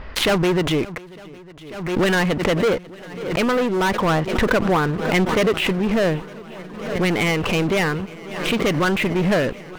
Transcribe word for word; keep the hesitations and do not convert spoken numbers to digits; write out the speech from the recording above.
shall be the Duke. When I had said this, Emily likewise took up one, and said it should be hers. When Anne came down, she said one should be hers,